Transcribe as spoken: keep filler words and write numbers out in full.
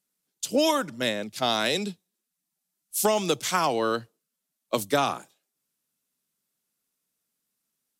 toward mankind from the power of God.